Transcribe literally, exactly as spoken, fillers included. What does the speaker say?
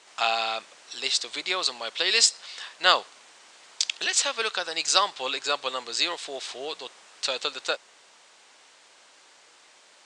uh, list of videos on my playlist. Now let's have a look at an example. Example number zero four four dot turtle. The